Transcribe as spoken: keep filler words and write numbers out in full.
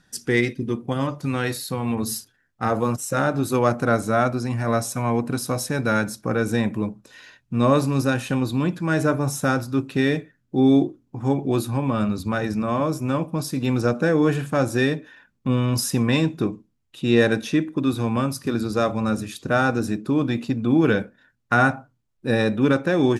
respeito do quanto nós somos avançados ou atrasados em relação a outras sociedades. Por exemplo, nós nos achamos muito mais avançados do que o- ro- os romanos, mas nós não conseguimos até hoje fazer um cimento que era típico dos romanos, que eles usavam nas estradas e tudo, e que dura, a, é, dura até hoje.